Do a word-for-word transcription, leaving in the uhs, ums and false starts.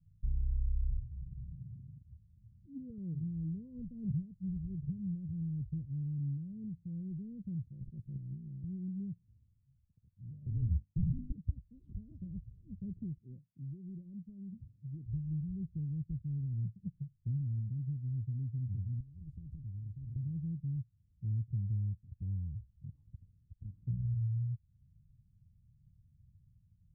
Jo, hallo und ein herzliches Willkommen noch einmal zu einer neuen Folge von Podcast von Anlage und mir. Ja, genau. Okay, so wie der Anfang wird hoffentlich nicht der Rest der Folge, aber nochmal ein ganz herzliches Hallo für die Leute, die eingeschaltet haben, wenn ihr dabei seid, ne? Welcome back, bye.